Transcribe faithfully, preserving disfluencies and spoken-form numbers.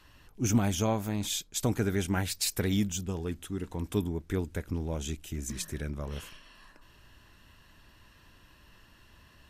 Os mais jovens estão cada vez mais distraídos da leitura com todo o apelo tecnológico que existe, Irene Valero.